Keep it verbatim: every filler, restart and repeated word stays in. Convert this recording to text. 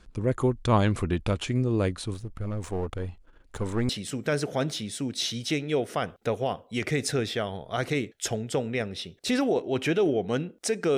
The record time for detaching the legs of the pianoforte, covering 起诉，但是缓起诉期间又犯的话，也可以撤销，还可以从重量刑。其实我我觉得我们这个